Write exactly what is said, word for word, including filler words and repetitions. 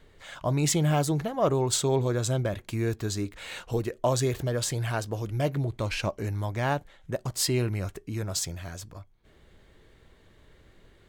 A mi színházunk nem arról szól, hogy az ember kiöltözik, hogy azért megy a színházba, hogy megmutassa önmagát, de a cél miatt jön a színházba.